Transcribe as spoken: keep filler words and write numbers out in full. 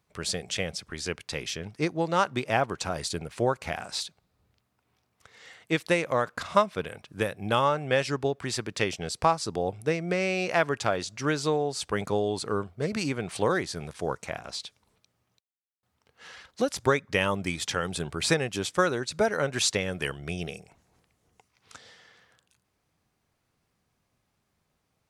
percent chance of precipitation, it will not be advertised in the forecast. If they are confident that non-measurable precipitation is possible, they may advertise drizzle, sprinkles, or maybe even flurries in the forecast. Let's break down these terms and percentages further to better understand their meaning.